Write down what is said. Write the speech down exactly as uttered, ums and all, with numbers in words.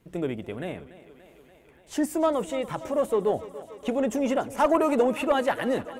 등급이기 때문에 실수만 없이 다 풀었어도 기본의 충실한 사고력이 너무 필요하지 않은